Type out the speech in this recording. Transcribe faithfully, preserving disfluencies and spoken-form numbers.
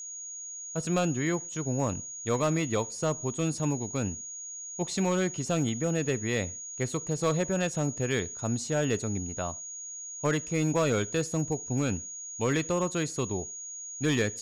하지만 뉴욕주 공원 여가 및 역사 보존 사무국은 혹시 모를 기상 이변에 대비해 계속해서 해변의 상태를 감시할 예정입니다. 허리케인과 열대성 폭풍은 멀리 떨어져 있어도 늘 예측